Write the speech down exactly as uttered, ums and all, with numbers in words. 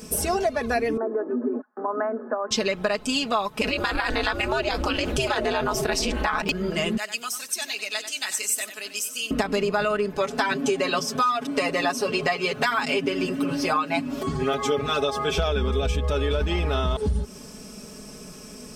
Per dare il meglio di un momento celebrativo che rimarrà nella memoria collettiva della nostra città. La dimostrazione che Latina si è sempre distinta per i valori importanti dello sport, della solidarietà e dell'inclusione. Una giornata speciale per la città di Latina.